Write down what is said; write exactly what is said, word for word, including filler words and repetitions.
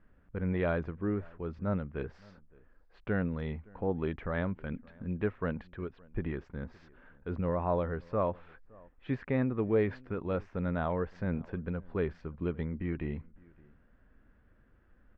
But in the eyes of Ruth was none of this. Sternly, coldly triumphant, indifferent to its piteousness, as Norhala herself, she scanned the waste that less than an hour since had been a place of living beauty.